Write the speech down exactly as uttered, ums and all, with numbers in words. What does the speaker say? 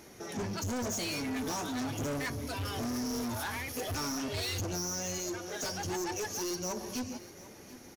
ผู้เสียงด้อมตรงทนายจันทูเอฟซีน้องกิ๊บ